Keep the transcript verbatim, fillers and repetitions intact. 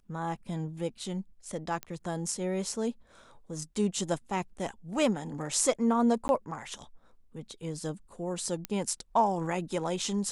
My conviction, said Doctor Thun seriously, was due to the fact that women were sitting on the court-martial, which is of course against all regulations.